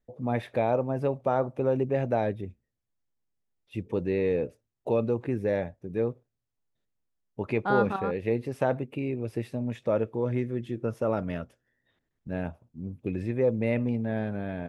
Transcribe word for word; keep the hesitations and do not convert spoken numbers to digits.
pouco mais caro, mas eu pago pela liberdade de poder, quando eu quiser, entendeu? Porque, poxa, Aham. a gente sabe que vocês têm um histórico horrível de cancelamento, né? Inclusive é meme na,